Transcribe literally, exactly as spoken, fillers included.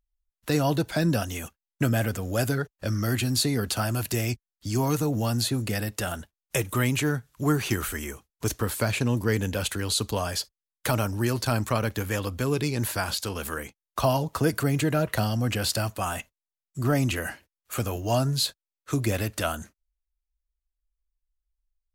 They all depend on you. No matter the weather, emergency, or time of day, you're the ones who get it done. At Grainger, we're here for you with professional-grade industrial supplies. Count on real-time product availability and fast delivery. Call, click Grainger dot com, or just stop by. Grainger, for the ones who get it done.